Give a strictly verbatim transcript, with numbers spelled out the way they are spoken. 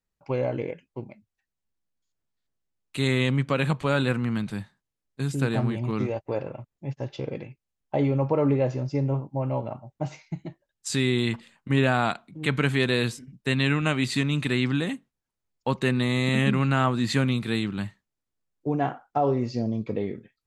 pueda leer tu mente. Que mi pareja pueda leer mi mente. Eso Sí, estaría muy también estoy de cool. acuerdo. Está chévere. Hay uno por obligación siendo monógamo. Así. Sí, mira, ¿qué prefieres? ¿Tener una visión increíble o tener una audición increíble? Una audición increíble.